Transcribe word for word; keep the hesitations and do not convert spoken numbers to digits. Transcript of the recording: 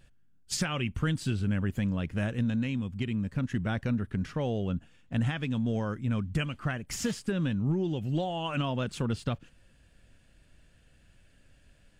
Saudi princes and everything like that in the name of getting the country back under control and, and having a more, you know, democratic system and rule of law and all that sort of stuff.